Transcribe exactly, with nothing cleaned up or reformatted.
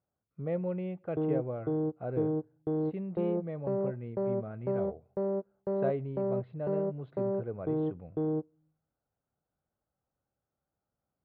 मेम'नी काठियावाड़ आरो सिन्धी मेमनफोरनि बिमानि राव, जायनि बांसिनानो मुस्लिम धोरोमारि सुबुं।